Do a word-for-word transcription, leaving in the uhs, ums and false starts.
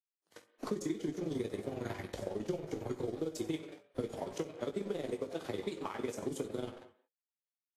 佢自己最中意嘅地方咧係台中，仲去過好多次添。去台中有啲咩你覺得係必買嘅手信啦？